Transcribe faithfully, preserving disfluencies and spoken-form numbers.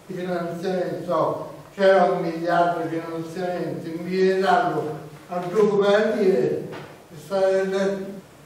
di finanziamenti, so, c'era un miliardo di finanziamenti, invierarlo al gioco per dire, stare